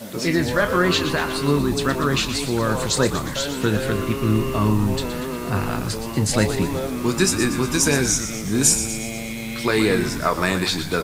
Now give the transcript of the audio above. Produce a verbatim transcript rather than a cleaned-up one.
It is reparations, absolutely. It's reparations for, for slave owners, for the for the people who owned uh, enslaved people. Was this is, was this as this play as outlandish as it does?